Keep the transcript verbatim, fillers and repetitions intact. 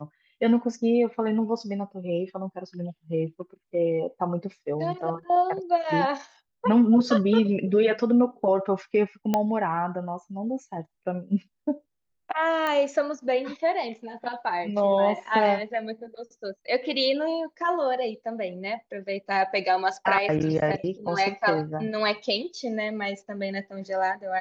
Eu não consegui, eu falei, não vou subir na Torre Eiffel, não quero subir na Torre Eiffel, porque tá muito frio, então eu não quero subir. Caramba! Não, não subi, doía todo o meu corpo, eu fiquei, eu fico mal-humorada, nossa, não deu certo pra mim. Ai, somos bem diferentes nessa parte, mas, ai, Nossa, mas é muito gostoso. Eu queria ir no calor aí também, né? Aproveitar, pegar umas praias que aí, disseram aí, que com não é, cal- certeza. não é quente, né? Mas também não é tão gelado. Eu